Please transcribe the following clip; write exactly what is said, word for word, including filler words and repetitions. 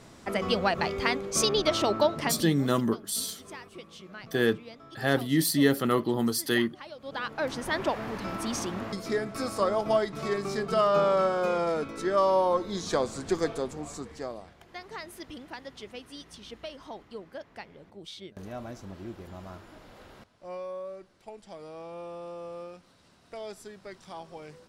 在店外摆摊，细腻的手工堪比 numbers that have U C F and Oklahoma State. 还有多达二十三种不同机型。以前至少要花一天，现在只要一小时就可以折出四架来。单看似平凡的纸飞机，其实背后有个感人故事。你要买什么礼物给妈妈？呃，通常呢，大概是一杯咖啡。